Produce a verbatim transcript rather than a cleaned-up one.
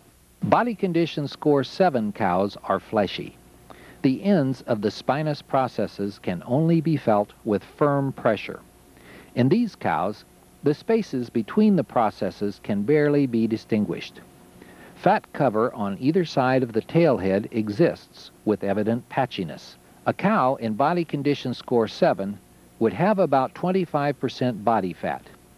Body condition score seven cows are fleshy. The ends of the spinous processes can only be felt with firm pressure. In these cows, the spaces between the processes can barely be distinguished. Fat cover on either side of the tail head exists with evident patchiness. A cow in body condition score seven would have about twenty-five percent body fat.